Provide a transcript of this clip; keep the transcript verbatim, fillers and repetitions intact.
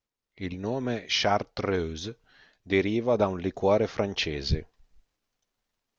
Il nome "chartreuse" deriva da un liquore francese.